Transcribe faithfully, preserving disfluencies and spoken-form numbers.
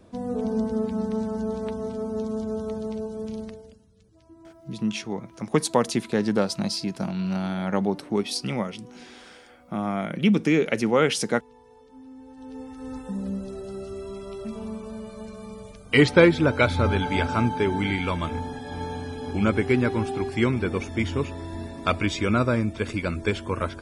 Без ничего. Там хоть спортивки Adidas носи, там, на работу в офис, неважно. А, либо ты одеваешься как... Esta es la casa del viajante Willy Loman. Una pequeña construcción de dos pisos, aprisionada entre gigantescos rascacielos.